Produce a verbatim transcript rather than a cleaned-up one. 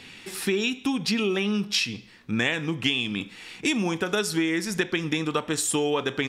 efeito de lente, né, no game. E muitas das vezes, dependendo da pessoa, dependendo